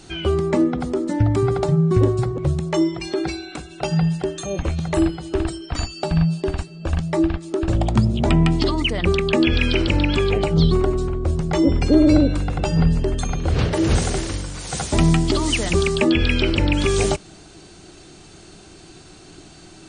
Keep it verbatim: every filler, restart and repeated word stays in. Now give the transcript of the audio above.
Golden.